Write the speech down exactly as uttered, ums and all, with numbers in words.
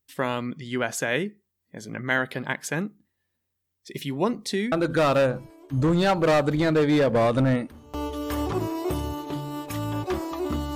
from the U S A. He has an American accent. So if you want to...